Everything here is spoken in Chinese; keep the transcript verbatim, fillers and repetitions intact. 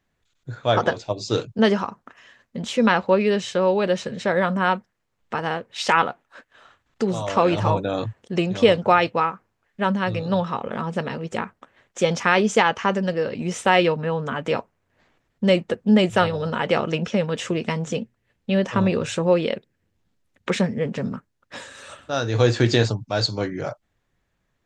外国好的，超市。那就好。你去买活鱼的时候，为了省事儿，让他把它杀了，肚子哦，掏一掏，然后呢？鳞片然后呢？刮一刮，让他给嗯，弄好了，然后再买回家，检查一下他的那个鱼鳃有没有拿掉，内的内脏有没有哦，拿掉，鳞片有没有处理干净，因为他们有嗯，时候也不是很认真嘛。那你会推荐什么买什么鱼啊？